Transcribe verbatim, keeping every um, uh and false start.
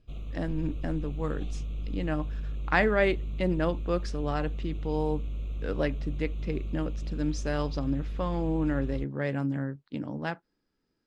and and the words. You know, I write in notebooks. A lot of people uh, like to dictate notes to themselves on their phone, or they write on their, you know, laptop